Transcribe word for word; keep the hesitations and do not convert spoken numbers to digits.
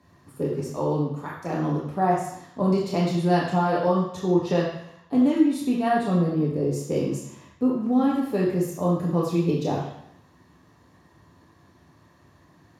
focus on crackdown on the press, on detentions without trial, on torture. I know you speak out on many of those things, but why the focus on compulsory hijab?